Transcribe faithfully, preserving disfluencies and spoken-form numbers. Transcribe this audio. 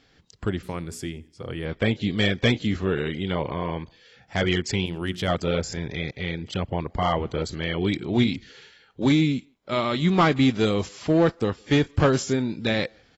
pretty fun to see. So yeah, thank you, man. Thank you for, you know, um, having your team reach out to us and, and, and jump on the pod with us, man. We, we, we, uh, you might be the fourth or fifth person that